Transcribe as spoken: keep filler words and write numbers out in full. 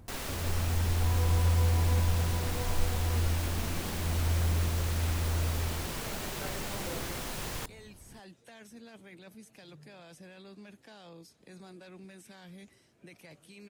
El saltarse la regla fiscal lo que va a hacer a los mercados es mandar un mensaje de que aquí